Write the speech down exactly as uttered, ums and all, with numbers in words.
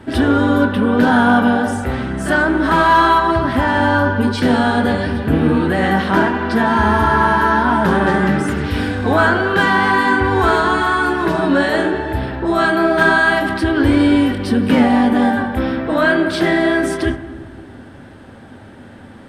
Two true lovers somehow will help each other through their hard times. One man, one woman, one life to live together, one chance to